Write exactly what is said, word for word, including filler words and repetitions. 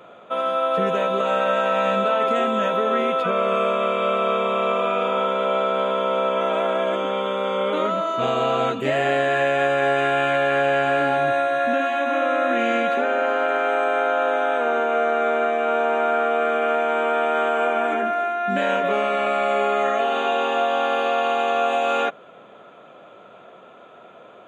To that land I can never return again. Never return. Never.